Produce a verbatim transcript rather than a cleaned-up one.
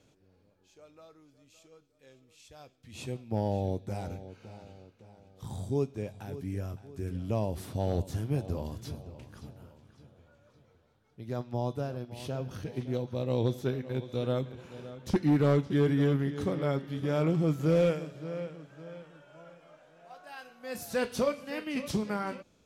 انشالله روزی شد امشب پیش مادر خود ابی عبدالله فاطمه دعاتون میکنم. میگم مادر امشب خیلی ها برای حسینت دارم تو ایران گریه میکنم. میگن حسین مادر مثل تو نمیتونن